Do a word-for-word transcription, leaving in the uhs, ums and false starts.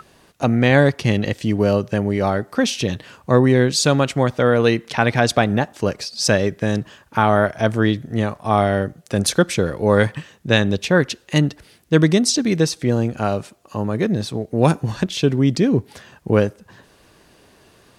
American, if you will, than we are Christian, or we are so much more thoroughly catechized by Netflix, say, than our every, you know, our, than Scripture or than the church. And there begins to be this feeling of, oh my goodness, what, what should we do with